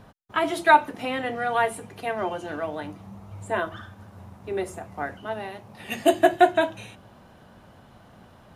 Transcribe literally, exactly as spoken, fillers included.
I just dropped the pan and realized that the camera wasn't rolling. So, you missed that part. My bad.